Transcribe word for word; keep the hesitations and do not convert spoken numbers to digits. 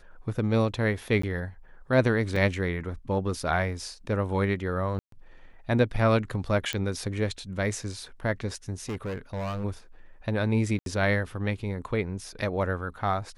with a military figure, rather exaggerated with bulbous eyes that avoided your own, and a pallid complexion that suggested vices practiced in secret, along with an uneasy desire for making acquaintance at whatever cost.